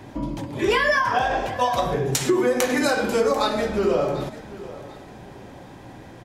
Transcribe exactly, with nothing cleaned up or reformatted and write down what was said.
يلا لا شوف هنا كده بتروح على المية دولار.